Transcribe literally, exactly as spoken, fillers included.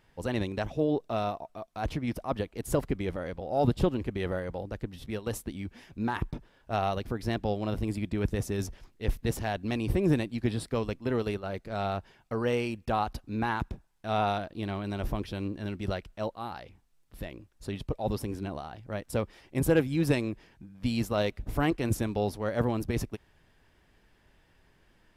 anything, that whole uh, attributes object itself could be a variable. All the children could be a variable. That could just be a list that you map. Uh, like for example, one of the things you could do with this is if this had many things in it, you could just go like literally like uh, array dot map, uh, you know, and then a function, and then it'd be like li thing. So you just put all those things in li, right? So instead of using these like Franken symbols where everyone's basically